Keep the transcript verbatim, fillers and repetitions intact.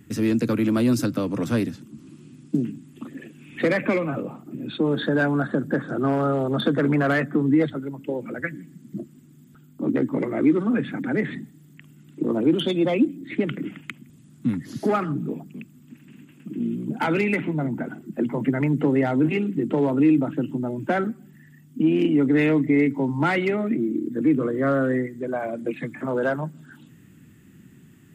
Es evidente que Abril y Mayo han saltado por los aires. Será escalonado, eso será una certeza. No, no se terminará esto un día y saldremos todos a la calle. No. Porque el coronavirus no desaparece. El coronavirus seguirá ahí siempre. Mm. ¿Cuándo? Abril es fundamental. El confinamiento de abril, de todo abril, va a ser fundamental. Y yo creo que con mayo, y repito, la llegada de, de la, del cercano verano,